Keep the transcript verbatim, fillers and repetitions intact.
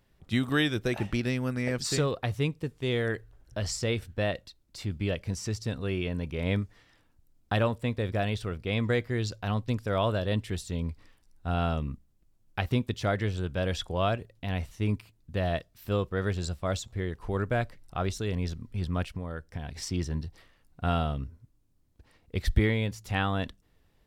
Do you agree that they could beat anyone in the A F C? So I think that they're a safe bet to be like consistently in the game. I don't think they've got any sort of game breakers. I don't think they're all that interesting. Um, I think the Chargers are the better squad, and I think that Phillip Rivers is a far superior quarterback, obviously, and he's he's much more kind of like seasoned. Um, experience, talent.